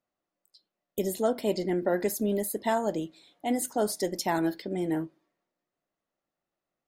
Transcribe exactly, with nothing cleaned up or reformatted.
It is located in Burgas Municipality and is close to the town of Camino.